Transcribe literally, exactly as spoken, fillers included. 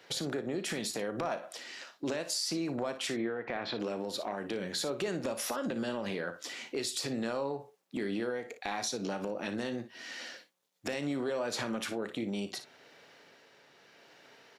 some good nutrients there, but let's see what your uric acid levels are doing. So again, the fundamental here is to know your uric acid level, and then, then you realize how much work you need to